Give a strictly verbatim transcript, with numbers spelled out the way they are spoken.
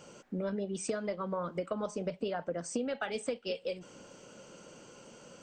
no es mi visión de cómo, de cómo se investiga, pero sí me parece que el